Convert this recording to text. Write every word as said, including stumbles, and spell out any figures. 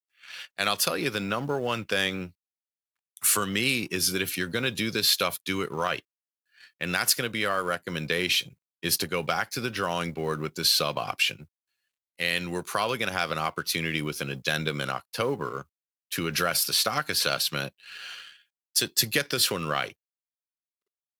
And I'll tell you, the number one thing for me is that if you're going to do this stuff, do it right. And that's going to be our recommendation, is to go back to the drawing board with this sub option. And we're probably going to have an opportunity with an addendum in October to address the stock assessment to, to get this one right.